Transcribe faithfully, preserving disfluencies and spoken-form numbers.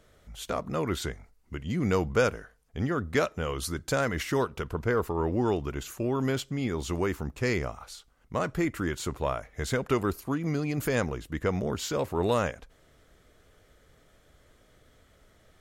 Stop noticing, but you know better. And your gut knows that time is short to prepare for a world that is four missed meals away from chaos. My Patriot Supply has helped over three million families become more self-reliant.